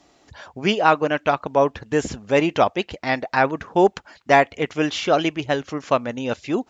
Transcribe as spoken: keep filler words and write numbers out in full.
we are going to talk about this very topic, and I would hope that it will surely be helpful for many of you.